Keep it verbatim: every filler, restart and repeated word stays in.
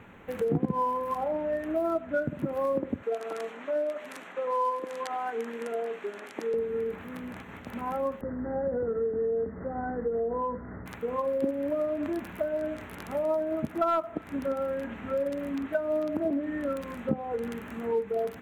Oh, I love the snow, summer, so I love the city, mountain air inside, oh, so understand how you flop tonight, rain down the hills, all you know that